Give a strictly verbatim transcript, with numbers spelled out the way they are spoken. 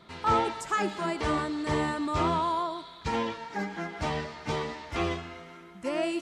Oh, typhoid on them all. They